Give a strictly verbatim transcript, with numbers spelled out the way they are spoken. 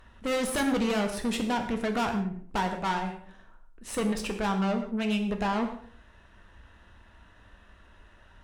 There is somebody else who should not be forgotten, by the by, said Mister Brownlow, ringing the bell.